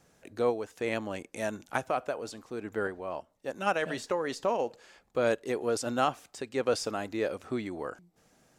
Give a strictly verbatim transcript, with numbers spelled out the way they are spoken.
go with family, and I thought that was included very well. Not every story is told, but it was enough to give us an idea of who you were.